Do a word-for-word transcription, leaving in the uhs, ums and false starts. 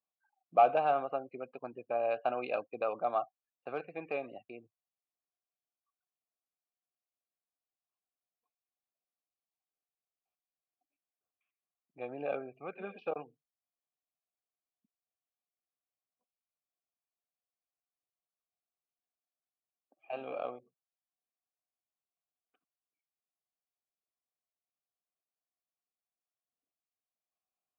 بعدها مثلًا كبرت كنت في ثانوي أو كده أو جامعة، سافرت فين تاني احكِ لي؟ جميل أوي، سافرت فين في شرم؟ حلو أوي.